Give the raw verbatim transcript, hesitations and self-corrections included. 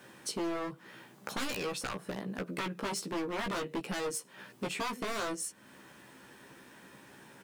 to plant yourself in, a good place to be rooted, because the truth is,